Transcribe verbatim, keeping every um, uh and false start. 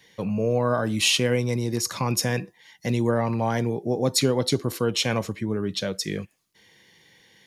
more? Are you sharing any of this content anywhere online? What's your what's your preferred channel for people to reach out to you?